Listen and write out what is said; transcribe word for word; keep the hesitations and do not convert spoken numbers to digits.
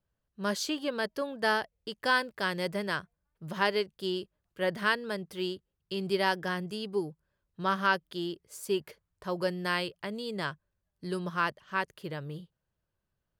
ꯃꯁꯤꯒꯤ ꯃꯇꯨꯡꯗ ꯏꯀꯥꯟ ꯀꯥꯟꯅꯗꯅ ꯚꯥꯔꯠꯀꯤ ꯄ꯭ꯔꯙꯥꯟ ꯃꯟꯇ꯭ꯔꯤ ꯏꯟꯗꯤꯔꯥ ꯒꯥꯟꯙꯤꯕꯨ ꯃꯍꯥꯛꯀꯤ ꯁꯤꯈ ꯊꯧꯒꯟꯅꯥꯏ ꯑꯅꯤꯅ ꯂꯨꯝꯍꯥꯠ ꯍꯥꯠꯈꯤꯔꯝꯃꯤ꯫